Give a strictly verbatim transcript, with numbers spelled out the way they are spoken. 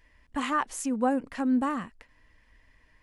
Perhaps you won't come back.